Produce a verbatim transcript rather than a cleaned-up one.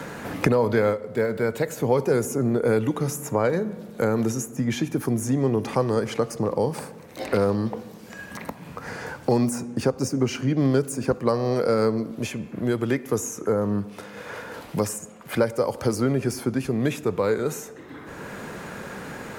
Genau, der, der, der Text für heute ist in äh, Lukas zwei. Ähm, das ist die Geschichte von Simon und Hannah. Ich schlage es mal auf. Ähm, und ich habe das überschrieben mit, ich habe lange ähm, mich, mir überlegt, was, ähm, was vielleicht da auch Persönliches für dich und mich dabei ist.